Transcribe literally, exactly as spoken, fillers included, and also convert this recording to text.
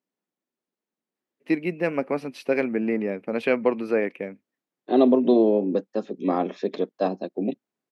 كتير جدًا إنك مثلًا تشتغل بالليل يعني، فأنا شايف برضه زيّك يعني. أنا برضه باتّفق مع الفكرة بتاعتك وم